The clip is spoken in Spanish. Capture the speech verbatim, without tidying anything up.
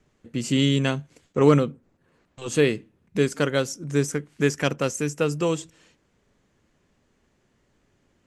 piscina, pero bueno, no sé, descargas, des- descartaste estas dos.